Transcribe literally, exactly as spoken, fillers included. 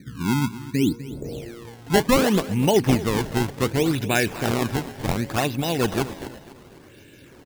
The term multiverse is proposed by scientists and cosmologists